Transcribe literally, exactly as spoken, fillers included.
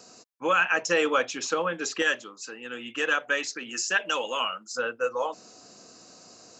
Well, I tell you what, you're so into schedules. So, you know, you get up basically, you set no alarms. Uh, the long